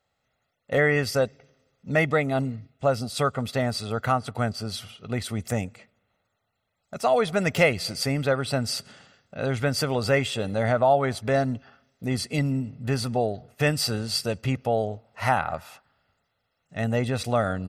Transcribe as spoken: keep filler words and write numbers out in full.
areas that may bring unpleasant circumstances or consequences, at least we think. That's always been the case, it seems, ever since there's been civilization. There have always been these invisible fences that people have, and they just learn